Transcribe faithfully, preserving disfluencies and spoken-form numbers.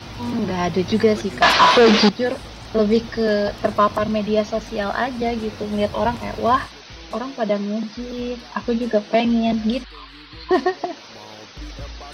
Nggak ada juga sih Kak. Aku jujur lebih ke terpapar media sosial aja gitu, ngeliat orang kayak wah orang pada nge-gym, aku juga pengen gitu.